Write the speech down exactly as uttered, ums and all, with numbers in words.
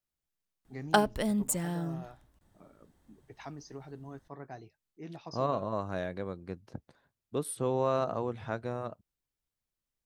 جميل، up and تجربة down. حاجة آه، بتحمس الواحد ان هو يتفرج عليها. ايه اللي حصل اه بقى؟ اه هيعجبك جدا. بص، هو اول حاجة